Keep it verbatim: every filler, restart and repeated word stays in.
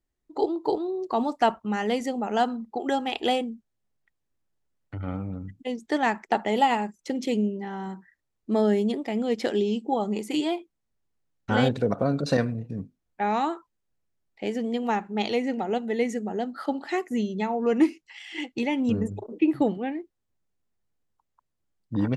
cũng cũng có một tập mà Lê Dương Bảo Lâm cũng đưa mẹ lên. À, Nên- Tức là tập đấy là chương trình ờ, mời những cái người trợ lý của nghệ sĩ ấy lên à cái tập đó có xem. đó. Thế rồi nhưng mà mẹ Lê Dương Bảo Lâm với Lê Dương Bảo Lâm không khác gì nhau luôn ấy. Ý là nhìn Ừ. cũng kinh khủng luôn ấy. Vậy mới